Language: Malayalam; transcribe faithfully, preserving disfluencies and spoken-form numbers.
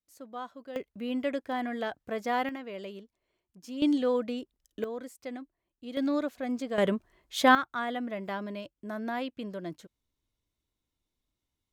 സുബാഹുകൾ വീണ്ടെടുക്കാനുള്ള പ്രചാരണവേളയിൽ ജീൻ ലോ ഡി ലോറിസ്റ്റണും ഇരുന്നൂറ് ഫ്രഞ്ചുകാരും ഷാ ആലം രണ്ടാമനെ നന്നായി പിന്തുണച്ചു.